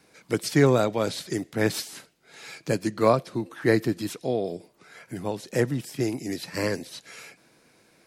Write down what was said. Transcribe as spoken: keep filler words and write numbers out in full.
But still I was impressed that the God who created this all and holds everything in his hands